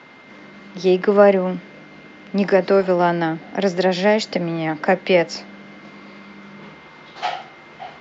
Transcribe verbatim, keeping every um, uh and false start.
ей говорю не готовила она раздражаешь ты меня капец